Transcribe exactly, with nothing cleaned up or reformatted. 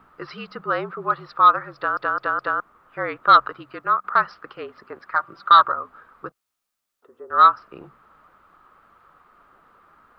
Is he to blame for what his father has done, done, done, done? Harry felt that he could not press the case against Captain Scarborough with generosity.